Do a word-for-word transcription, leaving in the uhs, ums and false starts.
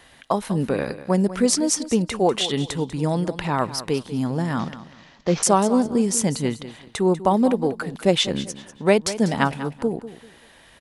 Offenburg, when the prisoners had been tortured until beyond the power of speaking aloud, they silently assented to abominable confessions read to them out of a book.